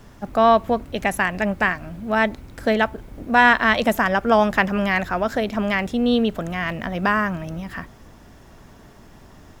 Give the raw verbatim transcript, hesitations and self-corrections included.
แล้วก็พวกเอกสารต่างๆว่าเคยรับว่าเอกสารรับรองการทำงานค่ะว่าเคยทำงานที่นี่มีผลงานอะไรบ้างอะไรเงี้ยค่ะ